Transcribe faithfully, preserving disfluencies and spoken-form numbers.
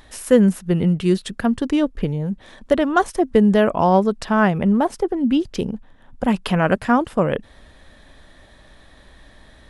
since been induced to come to the opinion that it must have been there all the time and must have been beating, but I cannot account for it.